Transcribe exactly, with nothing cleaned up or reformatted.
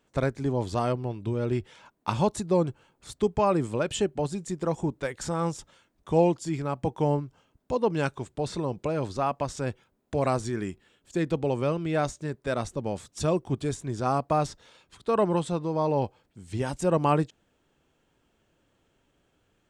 stretli vo vzájomnom dueli a hoci doň vstupovali v lepšej pozícii trochu Texans, Colts ich napokon, podobne ako v poslednom playoff zápase, porazili. Vtedy to bolo veľmi jasne, teraz to bol v celku tesný zápas, v ktorom rozhodovalo viacero maličkých.